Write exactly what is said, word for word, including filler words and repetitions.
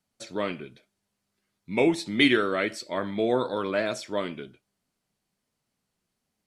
rounded. Most meteorites are more or less rounded.